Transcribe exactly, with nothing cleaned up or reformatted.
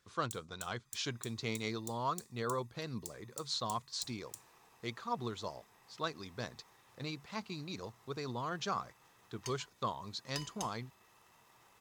The front of the knife should contain a long, narrow pen blade of soft steel, a cobbler's awl, slightly bent, and a packing needle with a large eye to push thongs and twine